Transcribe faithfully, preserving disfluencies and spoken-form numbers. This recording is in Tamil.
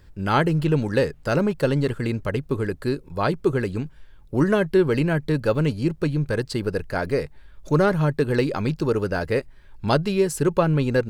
நாடெங்கிலும் உள்ள தலைமைக் கலைஞர்களின் படைப்புகளுக்கு வாய்ப்புகளையும், உள்நாட்டு, வெளிநாட்டு கவன ஈர்ப்பையும் பெறச் செய்வதற்காக ஹுனார் ஹாட்டுகளை அமைத்து வருவதாக மத்திய சிறுபான்மையினர்